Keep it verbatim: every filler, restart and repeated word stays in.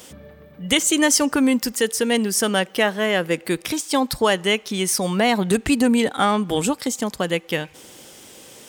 Destination commune toute cette semaine, nous sommes à Carhaix avec Christian Troadec qui est son maire depuis deux mille un. Bonjour Christian Troadec.